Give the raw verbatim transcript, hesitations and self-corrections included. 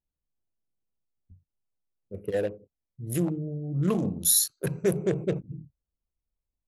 Que era You Lose.